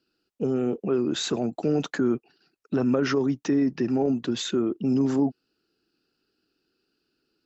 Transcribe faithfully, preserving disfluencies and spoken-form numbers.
on euh, se rend compte que la majorité des membres de ce nouveau